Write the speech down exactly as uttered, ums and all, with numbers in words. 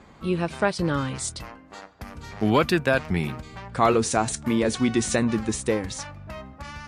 You have fraternized. What did that mean? Carlos asked me as we descended the stairs.